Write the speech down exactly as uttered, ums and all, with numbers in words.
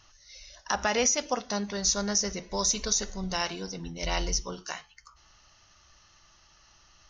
Aparece por tanto en zonas de depósito secundario de minerales volcánicos.